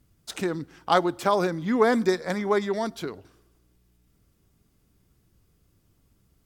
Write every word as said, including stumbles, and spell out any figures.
him, I would tell him, you end it any way you want to.